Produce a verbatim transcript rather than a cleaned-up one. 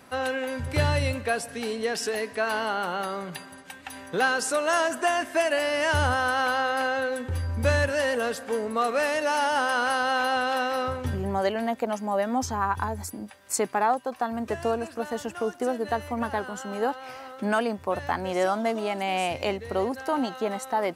Que hay en Castilla seca las olas de cereal, verde la espuma vela. El modelo en el que nos movemos ha, ha separado totalmente todos los procesos productivos de tal forma que al consumidor no le importa ni de dónde viene el producto ni quién está detrás.